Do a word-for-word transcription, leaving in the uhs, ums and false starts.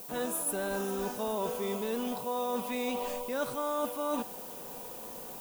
حس الخوف من خوفي يخاف